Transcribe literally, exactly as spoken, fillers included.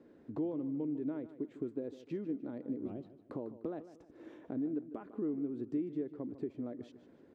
go on a Monday night, which was their student night, and it was right. called Blessed. And in the back room, there was a D J competition, like a